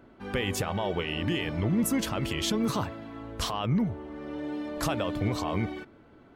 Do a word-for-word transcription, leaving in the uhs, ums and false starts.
被假冒伪劣农资产品伤害，他怒，看到同行